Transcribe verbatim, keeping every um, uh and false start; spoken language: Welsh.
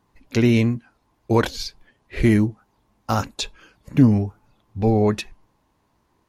glin, wrth, hyw, at, nhw, bod.